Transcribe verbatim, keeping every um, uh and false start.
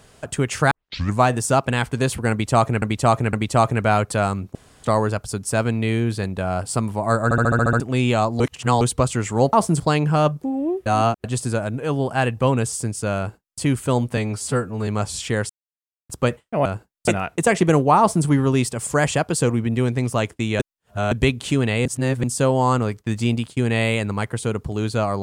to a track to divide this up. And after this, we're going to be talking about be talking about be talking about um, Star Wars Episode Seven news and uh, some of our currently uh, Ghostbusters role since playing hub. Uh, just as a, a little added bonus, since uh, two film things certainly must share. But uh, it, it's actually been a while since we released a fresh episode. We've been doing things like the uh, uh, big Q and A and so on, like the D and D Q and A and the Microsoda Palooza are